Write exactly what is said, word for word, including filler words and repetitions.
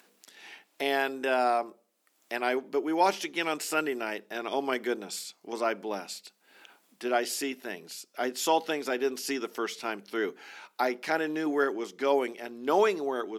And uh, and I but we watched again on Sunday night, and oh my goodness, was I blessed. Did I see things? I saw things I didn't see the first time through. I kind of knew where it was going, and knowing where it was